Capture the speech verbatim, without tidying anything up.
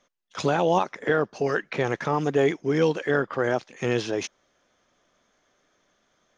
Klawock Airport can accommodate wheeled aircraft and is a